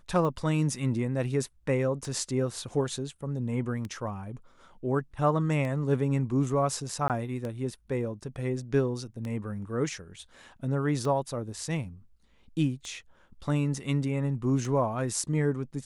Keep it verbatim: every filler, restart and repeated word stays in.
Tell a Plains Indian that he has failed to steal horses from the neighboring tribe, or tell a man living in bourgeois society that he has failed to pay his bills at the neighboring grocer's, and the results are the same. Each Plains Indian and bourgeois is smeared with the